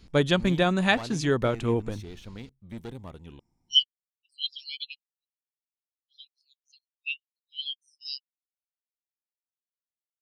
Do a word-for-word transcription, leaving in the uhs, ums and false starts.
by jumping down the hatches you're about to open.